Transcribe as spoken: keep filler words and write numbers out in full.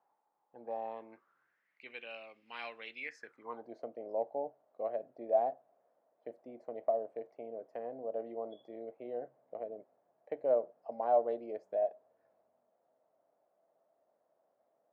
and then give it a mile radius. If you want to do something local, go ahead and do that. fifty, twenty-five, or fifteen, or ten, whatever you want to do here. Go ahead and pick a, a mile radius that